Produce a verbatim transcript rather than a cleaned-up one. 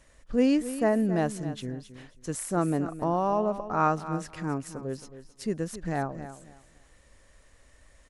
Please send messengers to summon all of Ozma's counselors to this palace.